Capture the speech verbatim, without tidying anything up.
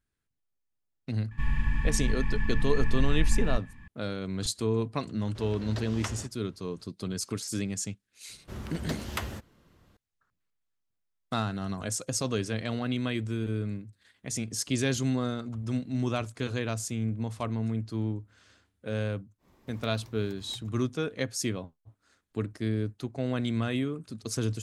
Uhum. É assim, eu tô, eu tô, eu tô na universidade, ah, mas estou, pronto, não estou não estou em licenciatura, estou estou- estou nesse cursozinho assim. Ah, não, não, é só, é só dois, é, é um ano e meio de. É assim, se quiseres uma, de mudar de carreira assim de uma forma muito, ah, entre aspas, bruta, é possível. Porque tu com um ano e meio, tu- ou seja, tu